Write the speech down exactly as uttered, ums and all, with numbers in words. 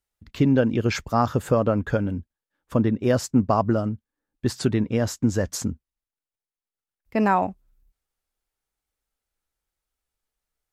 mit Kindern ihre Sprache fördern können, von den ersten Babblern bis zu den ersten Sätzen. Genau.